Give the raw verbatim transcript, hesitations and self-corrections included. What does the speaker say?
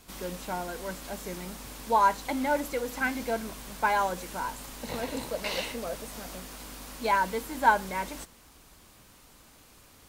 good Charlotte, we're assuming, watched and noticed it was time to go to biology class. I can slip my wrist more if this happens. Yeah, this is um, magic.